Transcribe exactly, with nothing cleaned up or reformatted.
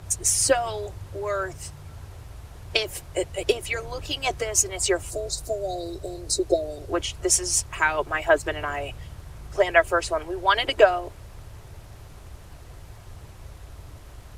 so worth, if if you're looking at this and it's your first foray into going, which this is how my husband and I planned our first one. We wanted to go